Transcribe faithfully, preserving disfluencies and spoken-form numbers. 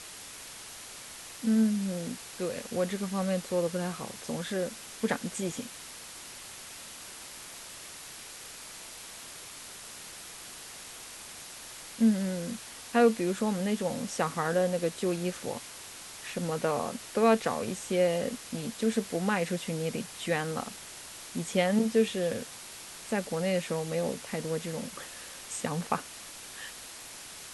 嗯，对，我这个方面做的不太好，总是不长记性。嗯嗯，还有比如说我们那种小孩儿的那个旧衣服什么的，都要找一些你就是不卖出去，你也得捐了。以前就是在国内的时候没有太多这种想法。